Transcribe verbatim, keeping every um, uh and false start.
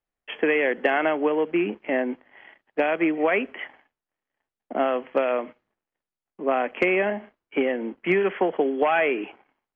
today are Donna Willoughby and Gabi White of uh, Lahaina in beautiful Hawaii.